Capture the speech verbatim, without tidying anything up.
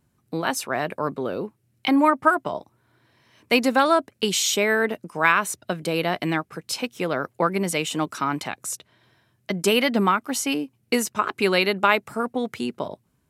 less red or blue, and more purple. They develop a shared grasp of data in their particular organizational context. A data democracy is populated by purple people.